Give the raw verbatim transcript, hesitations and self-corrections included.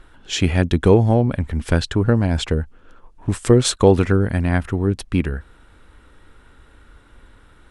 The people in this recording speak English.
She had to go home and confess to her master, who first scolded her and afterwards beat her.